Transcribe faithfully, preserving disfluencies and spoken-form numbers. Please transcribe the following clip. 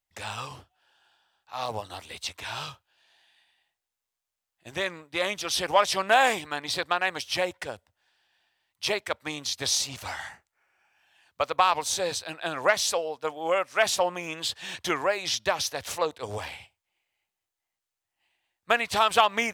Go. I will not let you go. And then the angel said, what is your name? And he said, my name is Jacob. Jacob means deceiver. But the Bible says, and, and wrestle, the word wrestle means to raise dust that float away. Many times I'll meet